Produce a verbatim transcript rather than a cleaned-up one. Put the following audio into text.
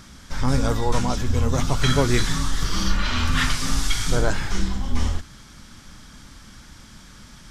I think overall I might have been a wrap up in volume, but uh,